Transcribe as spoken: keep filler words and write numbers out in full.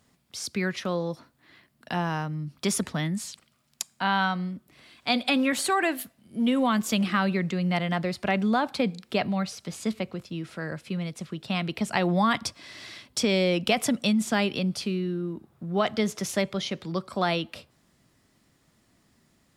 spiritual um, disciplines. Um, and, and you're sort of nuancing how you're doing that in others, but I'd love to get more specific with you for a few minutes if we can, because I want to get some insight into what does discipleship look like